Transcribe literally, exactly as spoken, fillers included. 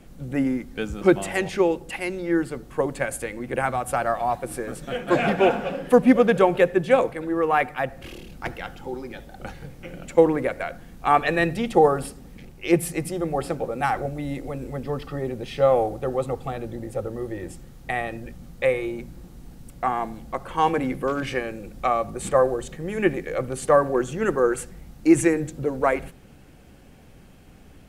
the Business potential model. ten years of protesting we could have outside our offices for people for people that don't get the joke. And we were like, I, I, I totally get that. Yeah. Totally get that. Um, and then Detours, it's it's even more simple than that. When we when when George created the show, there was no plan to do these other movies, and a um, a comedy version of the Star Wars community of the Star Wars universe isn't the right